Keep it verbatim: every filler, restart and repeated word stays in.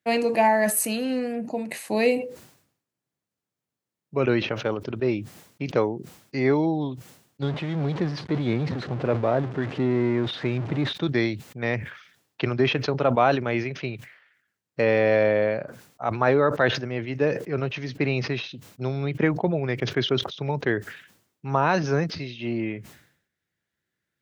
Foi em lugar assim? Como que foi? Boa noite, Rafaela, tudo bem? Então, eu não tive muitas experiências com trabalho porque eu sempre estudei, né? Que não deixa de ser um trabalho, mas enfim, é, a maior parte da minha vida eu não tive experiências num emprego comum, né? Que as pessoas costumam ter. Mas antes de,